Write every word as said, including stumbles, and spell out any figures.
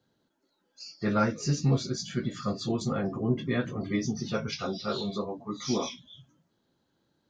Der Laizismus ist für die Franzosen ein Grundwert und wesentlicher Bestandteil unserer Kultur.